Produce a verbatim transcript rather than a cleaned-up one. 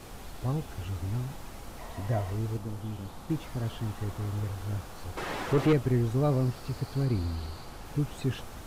Палка жигнал. Да, вы его должны распечь хорошенько, этого мерзавца. Вот я привезла вам стихотворение. Тут все